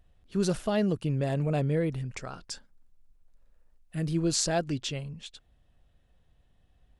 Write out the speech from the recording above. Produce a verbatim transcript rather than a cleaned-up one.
He was a fine-looking man when I married him, Trot, and he was sadly changed.